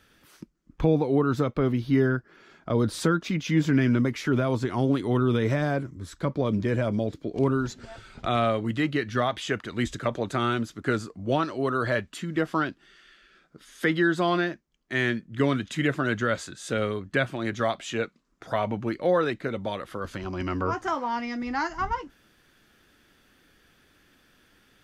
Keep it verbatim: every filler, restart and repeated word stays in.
pull the orders up over here. I would search each username to make sure that was the only order they had. A couple of them did have multiple orders. Uh, we did get drop shipped at least a couple of times because one order had two different figures on it and going to two different addresses. So definitely a drop ship, probably, or they could have bought it for a family member. I'll tell Lonnie, I mean, I, I like